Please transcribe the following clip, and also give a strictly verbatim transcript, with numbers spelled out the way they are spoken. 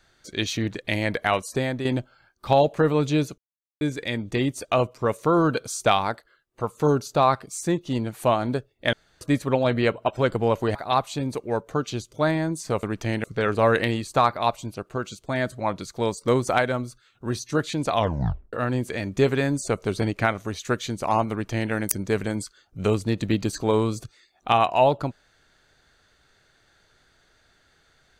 issued and outstanding, call privileges and dates of preferred stock, preferred stock sinking fund, and these would only be applicable if we have options or purchase plans. So if the retainer, if there's already any stock options or purchase plans, we want to disclose those items. Restrictions on earnings and dividends. So if there's any kind of restrictions on the retained earnings and dividends, those need to be disclosed. Uh, all